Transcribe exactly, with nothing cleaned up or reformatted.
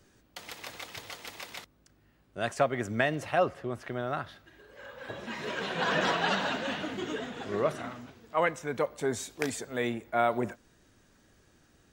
The next topic is men's health. Who wants to come in on that? I went to the doctors recently uh, with